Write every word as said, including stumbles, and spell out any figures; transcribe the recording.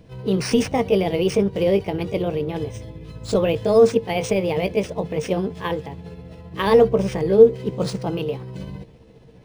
Insista que le revisen periódicamente los riñones, sobre todo si padece diabetes o presión alta. Hágalo por su salud y por su familia.